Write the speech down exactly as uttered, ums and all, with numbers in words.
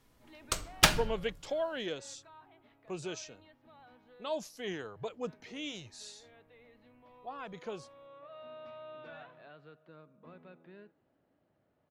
from a victorious position. No fear, but with peace. Why? Because